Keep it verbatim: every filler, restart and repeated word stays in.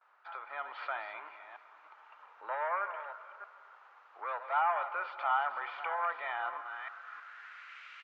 of him saying, Lord, wilt thou at this time restore again